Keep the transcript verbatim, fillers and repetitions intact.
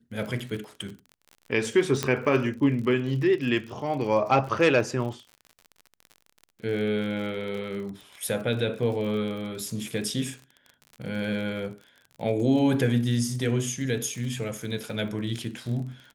mais après qui peut être coûteux. Est-ce que ce serait pas du coup une bonne idée de les prendre après la séance? Euh, ça n'a pas d'apport euh, significatif. Euh, en gros, tu avais des idées reçues là-dessus, sur la fenêtre anabolique et tout.